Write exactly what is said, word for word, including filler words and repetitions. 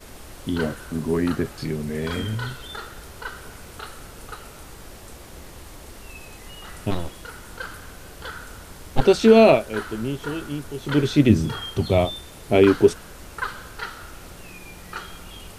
いや、すごいですよね。はい。私は、えっと、ミッションインポッシブルシリーズとか、ああいうこう